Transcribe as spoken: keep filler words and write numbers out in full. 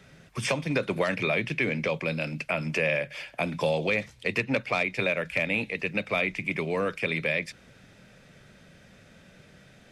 was something that they weren't allowed to do in Dublin and and uh, and Galway. It didn't apply to Letterkenny. It didn't apply to Gweedore or Killybegs.